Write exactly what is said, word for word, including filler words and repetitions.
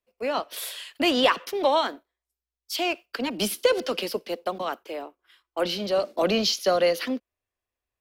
고요. 근데 이 아픈 건 제 그냥 미스 때부터 계속 됐던 것 같아요. 어린 시절, 어린 시절의 상